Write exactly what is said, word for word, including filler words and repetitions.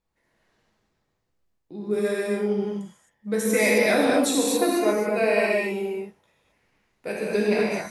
و بس يعني أول ما كنتش مبسوطة بس بعد كده يعني بقت الدنيا أحسن.